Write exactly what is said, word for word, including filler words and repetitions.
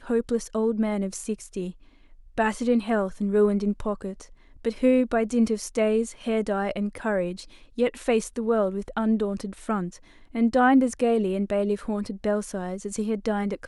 hopeless old man of sixty, battered in health and ruined in pocket, but who, by dint of stays, hair-dye, and courage, yet faced the world with undaunted front, and dined as gaily in bailiff-haunted Belsize as he had dined at